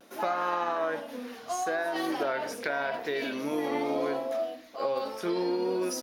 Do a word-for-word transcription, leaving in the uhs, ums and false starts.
Five, send dogs clap till moon, or two.